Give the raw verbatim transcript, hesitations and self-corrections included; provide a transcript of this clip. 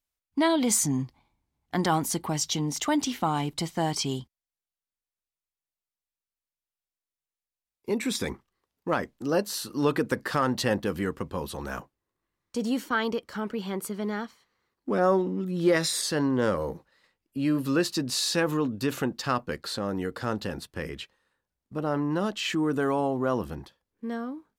Now listen and answer questions twenty-five to thirty. Interesting. Right, let's look at the content of your proposal now. Did you find it comprehensive enough? Well, yes and no. You've listed several different topics on your contents page, but I'm not sure they're all relevant. No?